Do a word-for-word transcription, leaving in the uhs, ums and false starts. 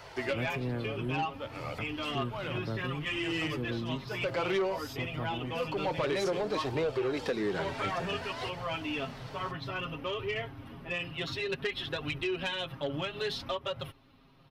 Está acá arriba. ¿Cómo aparece? Negro Montes es medio periodista liberal. And then you'll see in the pictures that we do have a windlass up at the